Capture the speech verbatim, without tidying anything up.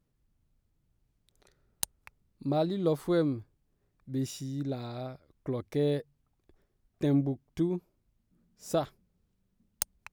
Mali lo fwem ɓe shi la kloke Timbuktu sa.